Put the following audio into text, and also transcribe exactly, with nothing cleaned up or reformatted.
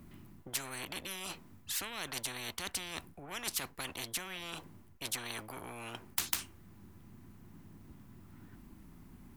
joweeɗiɗi sowade joweetati woni capanɗe jowi e joweego'o.